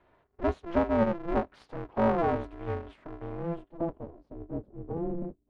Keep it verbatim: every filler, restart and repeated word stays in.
This generally blocks temporalized views from being used locals and both environment